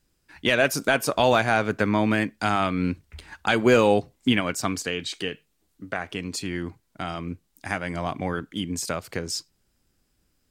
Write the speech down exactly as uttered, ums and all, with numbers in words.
Yeah, that's that's all I have at the moment. Um, I will, you know, at some stage get back into um, having a lot more Eden stuff because